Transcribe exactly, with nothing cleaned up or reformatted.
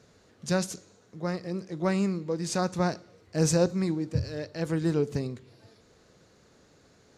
Just Guanyin Bodhisattva has helped me with uh, every little thing.